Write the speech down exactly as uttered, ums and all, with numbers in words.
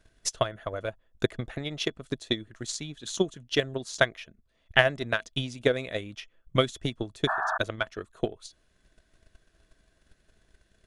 This time, however, the companionship of the two had received a sort of general sanction, and in that easy-going age, most people took it as a matter of course.